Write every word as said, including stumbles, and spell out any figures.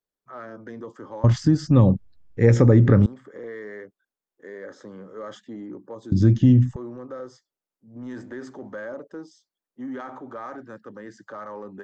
Ah, Band of Horses, não. Essa daí, pra mim, é, é, assim, eu acho que eu posso dizer que foi uma das minhas descobertas. E o Jaco Gard, né, também esse cara holandês.